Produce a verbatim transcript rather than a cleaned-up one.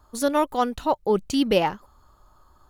জনৰ কণ্ঠ অতি বেয়া।